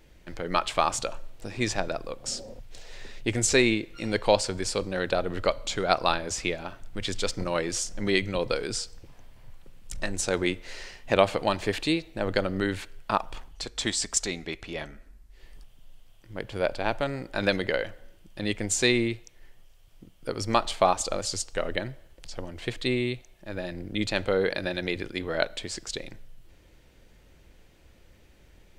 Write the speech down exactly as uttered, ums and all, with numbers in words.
tempo much faster. So here's how that looks. You can see in the course of this ordinary data we've got two outliers here, which is just noise, and we ignore those. And so we head off at one fifty. Now we're going to move up to two sixteen B P M. Wait for that to happen, and then we go. And you can see that was much faster. Let's just go again. So one fifty, and then new tempo, and then immediately we're at two sixteen.